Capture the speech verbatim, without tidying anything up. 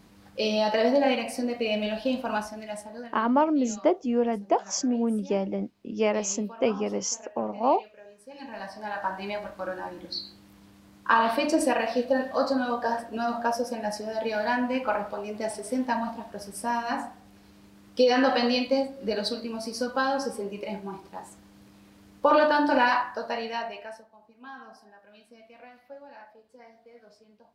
Amer nezda-d yura ddeqs n wungalen gar-asen tagrest urɣu A la fecha se registran ocho nuevos casos en la ciudad de Río Grande, correspondientes a sesenta muestras procesadas, quedando pendientes de los últimos hisopados sesenta y tres muestras. Por lo tanto, la totalidad de casos confirmados en la provincia de Tierra del Fuego a la fecha es de doscientos